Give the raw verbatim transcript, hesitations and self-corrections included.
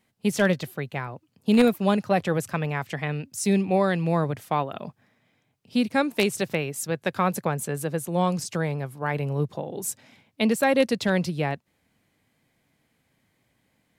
He started to freak out. He knew if one collector was coming after him, soon more and more would follow. He'd come face to face with the consequences of his long string of writing loopholes and decided to turn to yet